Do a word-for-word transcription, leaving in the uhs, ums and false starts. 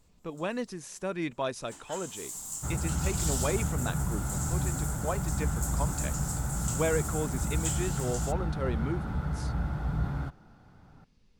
But when it is studied by psychology, it is taken away from that group and put into quite a different context, where it causes images or voluntary movements.